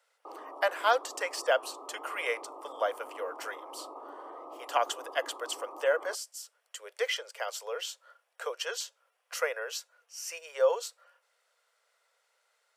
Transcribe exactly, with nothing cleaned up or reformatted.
and how to take steps to create the life of your dreams. He talks with experts from therapists to addictions counselors, coaches, trainers, C E Os,